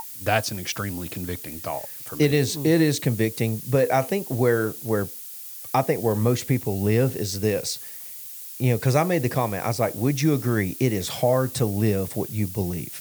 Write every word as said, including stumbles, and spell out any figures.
that's an extremely convicting thought for me. It is, it is convicting, but I think where, where, I think where most people live is this, you know, because I made the comment, I was like, would you agree it is hard to live what you believe?